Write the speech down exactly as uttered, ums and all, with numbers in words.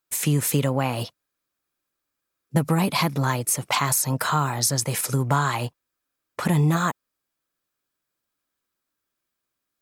a few feet away. The bright headlights of passing cars as they flew by put a knot